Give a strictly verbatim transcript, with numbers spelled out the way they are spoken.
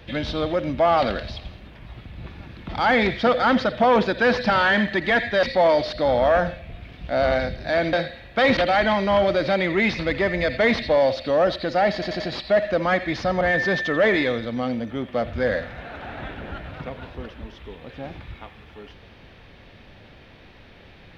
so they wouldn't bother us. I, so I'm supposed at this time to get this baseball score, uh, and uh, face it, I don't know whether there's any reason for giving it baseball scores, because I su suspect there might be some transistor radios among the group up there. Top of the first, no score. What's that? Top of the first.